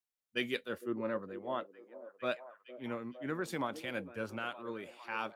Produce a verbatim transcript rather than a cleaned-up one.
they get their food whenever they want. But, you know, University of Montana does not really have